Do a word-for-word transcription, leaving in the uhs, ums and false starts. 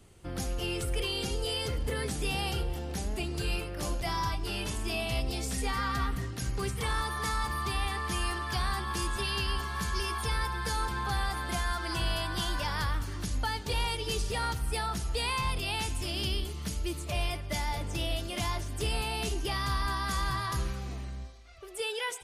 Искренних друзей ты никуда не денешься. Пусть разноцветным конфетти летят в дом поздравления. Поверь, еще все впереди, ведь это день рождения.